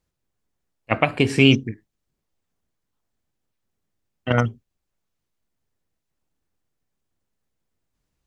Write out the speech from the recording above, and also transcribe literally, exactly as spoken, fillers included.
Capaz que sí. Ah,